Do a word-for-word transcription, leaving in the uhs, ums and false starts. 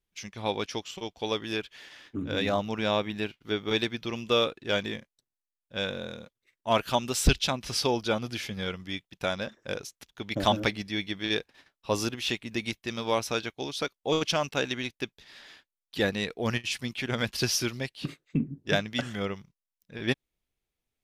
Çünkü hava çok soğuk olabilir, Hı e, hı. yağmur yağabilir ve böyle bir durumda yani e, arkamda sırt çantası olacağını düşünüyorum büyük bir tane. E, tıpkı bir kampa Aha. gidiyor gibi hazır bir şekilde gittiğimi varsayacak olursak o çantayla birlikte yani on üç bin kilometre sürmek yani bilmiyorum. E,